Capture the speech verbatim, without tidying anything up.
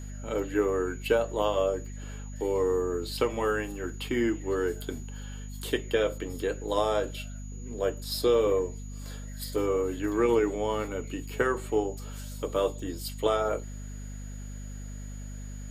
of your jet log or somewhere in your tube where it can kick up and get lodged like so. So you really want to be careful about these flat